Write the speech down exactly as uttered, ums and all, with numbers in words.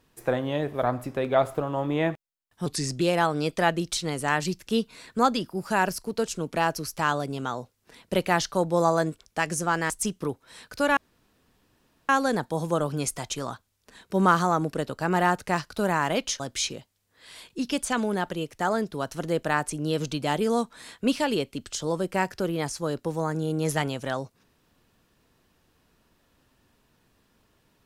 strene v rámci tej gastronómie. Hoci zbieral netradičné zážitky, mladý kuchár skutočnú prácu stále nemal. Prekážkou bola len takzvaná z Cypru, ktorá ale na pohovoroch nestačila. Pomáhala mu preto kamarátka, ktorá reč lepšie. I keď sa mu napriek talentu a tvrdej práci nevždy darilo, Michal je typ človeka, ktorý na svoje povolanie nezanevrel.